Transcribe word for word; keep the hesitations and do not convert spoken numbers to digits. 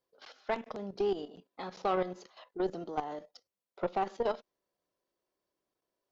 Franklin Dee and Florence Rosenblatt, Professor of